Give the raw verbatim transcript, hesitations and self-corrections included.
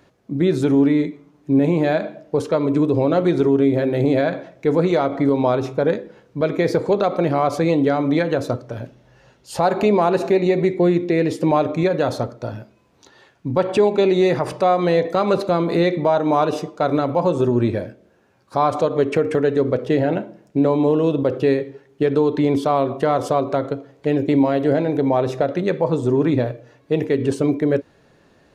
भी ज़रूरी नहीं है, उसका मौजूद होना भी ज़रूरी है नहीं है कि वही आपकी वो मालिश करे, बल्कि इसे ख़ुद अपने हाथ से ही अंजाम दिया जा सकता है। सर की मालिश के लिए भी कोई तेल इस्तेमाल किया जा सकता है। बच्चों के लिए हफ्ता में कम से कम एक बार मालिश करना बहुत ज़रूरी है। ख़ास तौर पे छोटे छोटे जो बच्चे हैं ना, नवमौलूद बच्चे, ये दो तीन साल चार साल तक इनकी माएँ जो है ना इनकी मालिश करती है। ये बहुत ज़रूरी है इनके जिस्म के में